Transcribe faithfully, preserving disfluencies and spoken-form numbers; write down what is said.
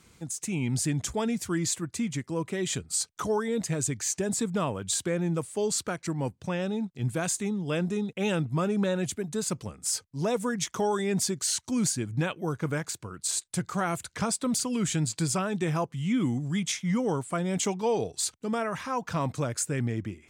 teams in twenty-three strategic locations. Corient has extensive knowledge spanning the full spectrum of planning, investing, lending, and money management disciplines. Leverage Corient's exclusive network of experts to craft custom solutions designed to help you reach your financial goals, no matter how complex they may be.